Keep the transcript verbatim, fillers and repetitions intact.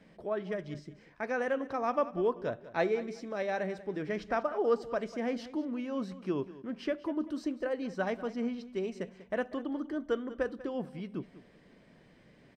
Cole já disse. A galera não calava a boca. Aí a M C Maiara respondeu, já estava osso, parecia High School Musical. Não tinha como tu centralizar e fazer resistência. Era todo mundo cantando no pé do teu ouvido.